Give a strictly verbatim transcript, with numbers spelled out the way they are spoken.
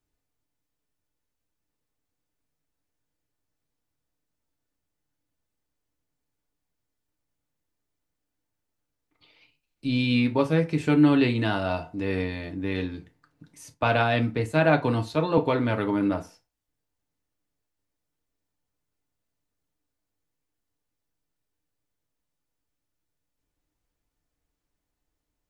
Y vos sabés que yo no leí nada de, de él. Para empezar a conocerlo, ¿cuál me recomendás?